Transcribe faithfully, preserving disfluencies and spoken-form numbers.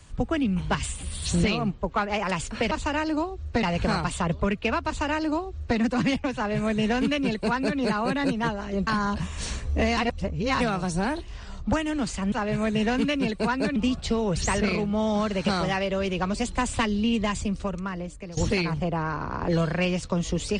un poco en impasse, sí. ¿no? Un poco a, a la espera. ¿Va a pasar algo? Pero ¿de qué va a pasar? Porque va a pasar algo, pero todavía no sabemos ni dónde, ni el cuándo, ni la hora, ni nada. Ah, eh, ya, ¿qué va a pasar? Bueno, no sabemos ni dónde, ni el cuándo. Han dicho, o está sí. el rumor de que ah. puede haber hoy, digamos, estas salidas informales que le gustan sí. hacer a los reyes con sus hijos.